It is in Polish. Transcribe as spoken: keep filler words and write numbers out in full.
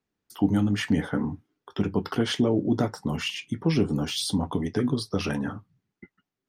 stłumionym śmiechem, który podkreślał udatność i pożywność smakowitego zdarzenia.